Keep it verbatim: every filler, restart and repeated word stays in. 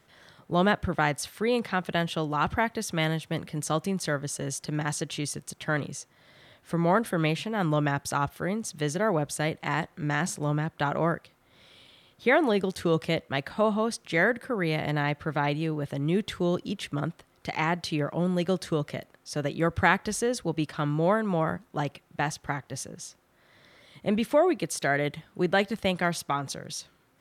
Lomet provides free and confidential law practice management consulting services to Massachusetts attorneys. For more information on Lomap's offerings, visit our website at mass lomap dot org. Here on Legal Toolkit, my co-host Jared Correa and I provide you with a new tool each month to add to your own legal toolkit so that your practices will become more and more like best practices. And before we get started, we'd like to thank our sponsors.